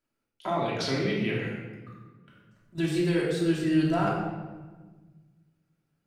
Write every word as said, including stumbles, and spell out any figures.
Alex, are you here? There's either so there's either that